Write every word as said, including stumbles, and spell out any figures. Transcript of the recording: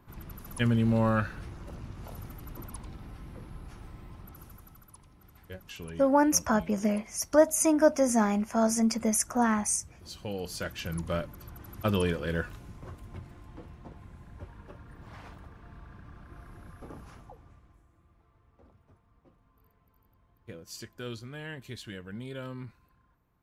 him anymore. Actually, the once popular split single design falls into this class. This whole section, but I'll delete it later. Okay, let's stick those in there in case we ever need them.